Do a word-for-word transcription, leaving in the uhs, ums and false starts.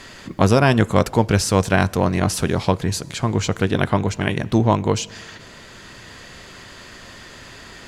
Az arányokat, kompresszort rátolni, azt, hogy a hangrészek is hangosak legyenek, hangos meg legyen túl hangos.